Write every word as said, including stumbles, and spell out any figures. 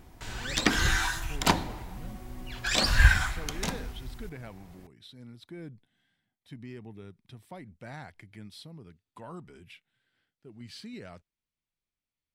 So it is. It's good to have a voice, and it's good to be able to, to fight back against some of the garbage that we see out